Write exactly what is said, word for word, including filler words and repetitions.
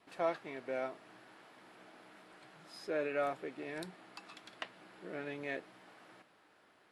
talking about. Set it off again, running at